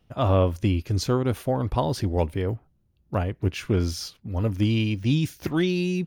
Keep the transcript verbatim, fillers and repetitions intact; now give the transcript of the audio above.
of the conservative foreign policy worldview, right, which was one of the the three